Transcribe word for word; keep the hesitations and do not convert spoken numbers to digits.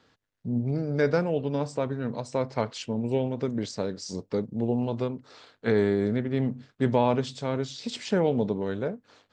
Neden olduğunu asla bilmiyorum. Asla tartışmamız olmadı. Bir saygısızlıkta bulunmadım. Ee, ne bileyim bir bağırış çağırış hiçbir şey olmadı böyle.